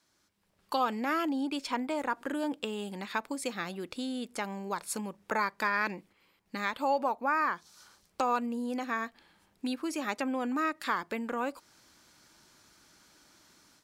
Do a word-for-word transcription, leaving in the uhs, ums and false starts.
ก่อนหน้านี้ดิฉันได้รับเรื่องเองนะคะผู้เสียหายอยู่ที่จังหวัดสมุทรปราการนะคะโทรบอกว่าตอนนี้นะคะมีผู้เสียหายจำนวนมากค่ะเป็นร้อย